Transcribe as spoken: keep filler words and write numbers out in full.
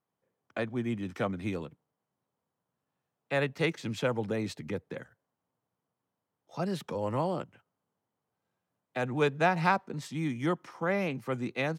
and we need you to come and heal him. And it takes him several days to get there. What is going on? And when that happens to you, you're praying for the answer